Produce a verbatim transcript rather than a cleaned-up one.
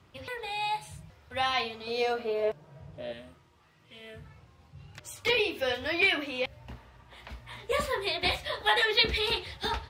You here, miss? Ryan, are you here? Uh, yeah. Stephen, are you here? Yes, I'm here, miss. My nose is P.